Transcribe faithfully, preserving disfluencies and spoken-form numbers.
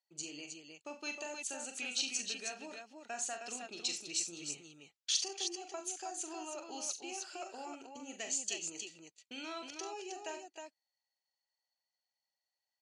деле попытаться заключить договор о сотрудничестве с ними. Что-то мне подсказывало, успеха он не достигнет. Но кто я так...